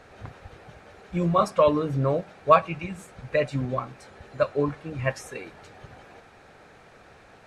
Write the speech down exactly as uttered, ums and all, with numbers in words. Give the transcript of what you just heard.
"You must always know what it is that you want," the old king had said.